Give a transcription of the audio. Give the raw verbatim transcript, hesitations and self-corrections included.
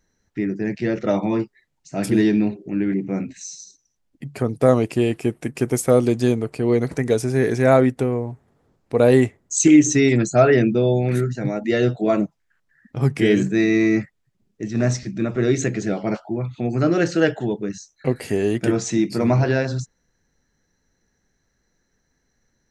pero tenía que ir al trabajo hoy. Estaba aquí Sí. leyendo un librito antes. Y contame, ¿qué, qué te, qué te estabas leyendo? Qué bueno que tengas ese, ese hábito por ahí. Sí, sí, me estaba leyendo un libro que se llama Diario Cubano, Ok, que es de, es de una, escri- de una periodista que se va para Cuba, como contando la historia de Cuba, pues. ok, qué Pero sí, pero más chimba. allá de eso,